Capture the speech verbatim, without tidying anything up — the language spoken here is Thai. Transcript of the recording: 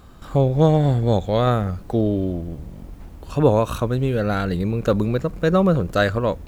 เขาก็บอกว่ากูเขาบอกว่าเขาไม่มีเวลาอะไรอย่างเงี้ยมึงแต่มึงไม่ต้องไม่ต้องไปสนใจเขาหรอก